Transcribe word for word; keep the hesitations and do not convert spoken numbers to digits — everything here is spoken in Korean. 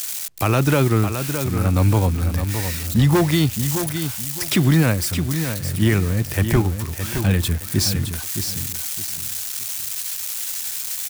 발라드라 그러 발라드라 그러나 넘버가 없는데 넘버가 이 곡이 이 곡이 특히 우리나라에서 특히 우리나라에서 이엘로의 대표곡으로 대표곡 알려져 있습니다. 있습니다. 있습니다.